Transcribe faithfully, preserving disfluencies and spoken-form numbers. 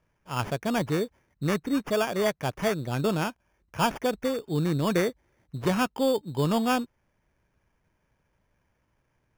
आस आकना जे नेत्री चला रे कथाय गांडोना खास करते उनी नोडे जहां को गोनोंगान